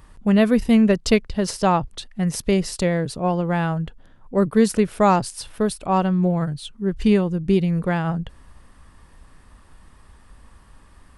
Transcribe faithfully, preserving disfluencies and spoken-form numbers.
when everything that ticked has stopped, and space stares all around, or grisly frost's first autumn morns repeal the beating ground.